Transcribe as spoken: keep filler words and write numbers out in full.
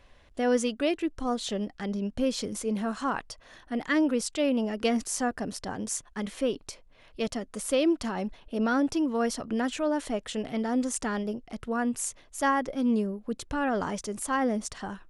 There was a great repulsion and impatience in her heart, an angry straining against circumstance and fate, yet at the same time a mounting voice of natural affection and understanding, at once sad and new, which paralyzed and silenced her.